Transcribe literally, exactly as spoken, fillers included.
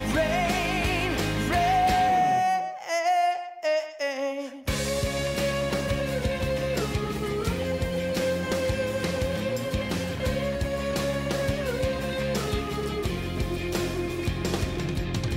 Rain, rain.